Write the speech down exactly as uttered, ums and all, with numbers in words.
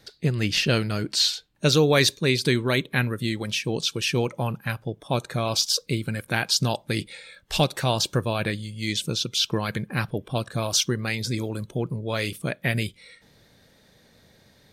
in the show notes. As always, please do rate and review When Shorts Were Short on Apple Podcasts, even if that's not the podcast provider you use for subscribing. Apple Podcasts remains the all-important way for any